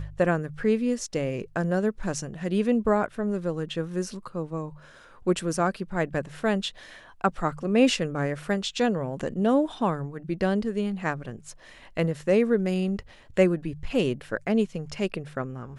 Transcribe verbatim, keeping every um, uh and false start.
that on the previous day another peasant had even brought from the village of Vyslkovo, which was occupied by the French, a proclamation by a French general that no harm would be done to the inhabitants, and if they remained, they would be paid for anything taken from them.